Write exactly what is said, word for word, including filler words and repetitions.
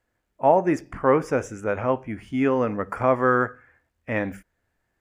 all these processes that help you heal and recover and